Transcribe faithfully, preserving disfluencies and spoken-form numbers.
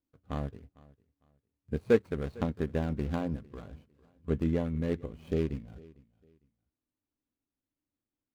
the party. The six of us hunkered down behind the brush, with the young maple shading us.